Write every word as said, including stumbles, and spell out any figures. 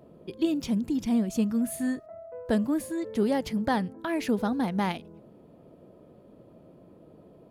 链城地产有限公司，本公司主要承办二手房买卖、